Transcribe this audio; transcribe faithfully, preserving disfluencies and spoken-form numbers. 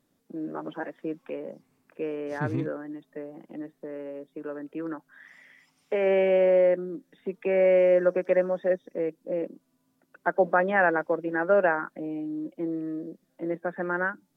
vamos a decir, que, que ha habido uh-huh. en este en este siglo veintiuno. Eh, sí que lo que queremos es eh, eh, acompañar a la coordinadora en, en, en esta semana